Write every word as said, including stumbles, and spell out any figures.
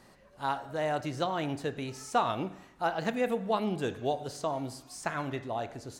Uh, they are designed to be sung. Uh, have you ever wondered what the Psalms sounded like as a